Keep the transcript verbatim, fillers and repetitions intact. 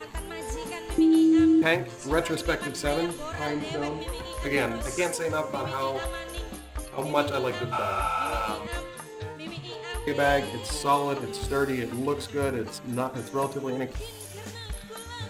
Hank, Retrospective seven, Pine Film. Again, I can't say enough about how how much I like this bag. Um, bag, it's solid, it's sturdy, it looks good, it's not, it's relatively inexpensive.